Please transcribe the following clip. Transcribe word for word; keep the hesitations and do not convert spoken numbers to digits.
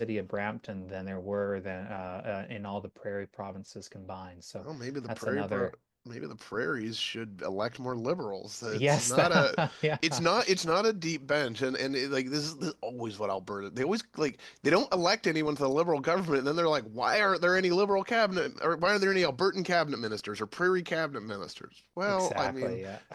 city of Brampton than there were than uh, uh, in all the prairie provinces combined. So well, maybe the that's prairie another. Pro- maybe the prairies should elect more liberals. It's yes, not a. yeah. It's not. It's not a deep bench, and and it, like this is, this is always what Alberta. They always like they don't elect anyone to the liberal government, and then they're like, why aren't there any liberal cabinet, or why aren't there any Albertan cabinet ministers or prairie cabinet ministers? Well, exactly, I mean, yeah.